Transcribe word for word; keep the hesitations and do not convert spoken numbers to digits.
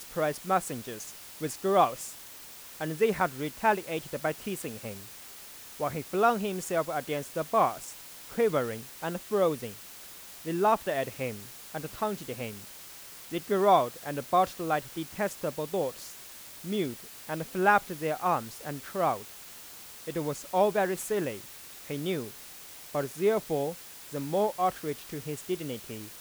express messages with girls, and they had retaliated by teasing him, while he flung himself against the bars, quivering and frozen. They laughed at him and taunted him. They growled and barked like detestable dogs, mewed and flapped their arms and trowed. It was all very silly, he knew, but therefore the more outrage to his dignity